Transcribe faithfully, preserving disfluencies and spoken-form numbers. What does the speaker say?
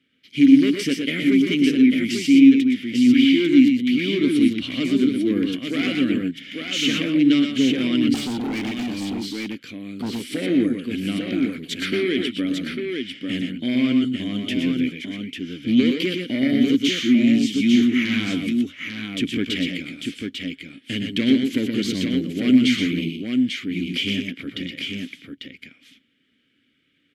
He looks at everything that we've received, and you hear these beautifully positive words. Brethren, shall we not go on in so great a cause? Go forward and not backwards. Courage, brethren, and on, on to the victory. Look at all the trees you have to partake of, and don't focus on the one tree you can't partake of.